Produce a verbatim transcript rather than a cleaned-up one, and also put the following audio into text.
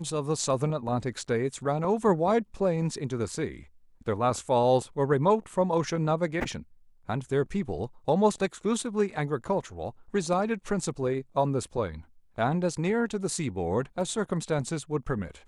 of the southern Atlantic states ran over wide plains into the sea. Their last falls were remote from ocean navigation, and their people, almost exclusively agricultural, resided principally on this plain, and as near to the seaboard as circumstances would permit.